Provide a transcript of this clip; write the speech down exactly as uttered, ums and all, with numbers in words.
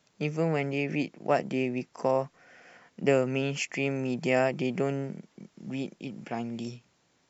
even when they read what they recall the mainstream media they don't read IT blindly